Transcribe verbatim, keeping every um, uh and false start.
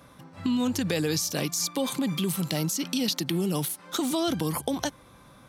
Montebello Estate spog met Bloemfontein se eerste doolhof, gewaarborg om 'n